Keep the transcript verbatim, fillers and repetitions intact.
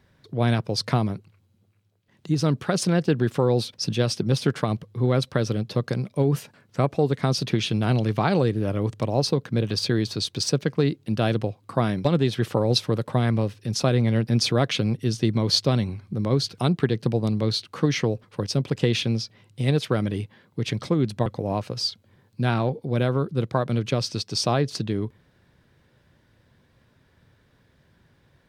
Wineapple's comment. These unprecedented referrals suggest that Mister Trump, who as president took an oath to uphold the Constitution, not only violated that oath, but also committed a series of specifically indictable crimes. One of these referrals for the crime of inciting an insurrection is the most stunning, the most unpredictable, and most crucial for its implications and its remedy, which includes political office. Now, whatever the Department of Justice decides to do,